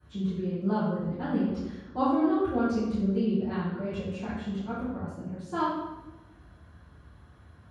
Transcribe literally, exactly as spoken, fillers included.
to be in love with an Elliot, although not wanting to believe Anne greater attraction to Uppercross than herself,